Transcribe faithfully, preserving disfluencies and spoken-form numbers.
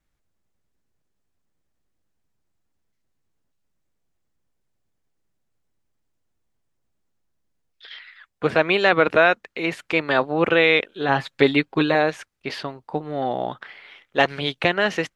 Pues a mí la verdad es que me aburre las películas que son como las mexicanas,